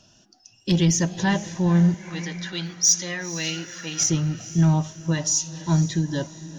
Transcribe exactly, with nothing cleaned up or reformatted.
It is a platform with a twin stairway facing northwest onto the